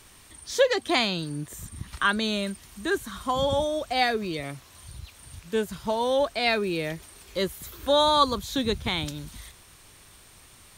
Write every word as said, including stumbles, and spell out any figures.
sugar canes. I mean, this whole area, this whole area is full of sugar cane.